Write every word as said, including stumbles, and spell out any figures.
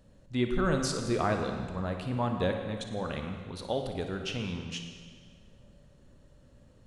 The appearance of the island when I came on deck next morning was altogether changed.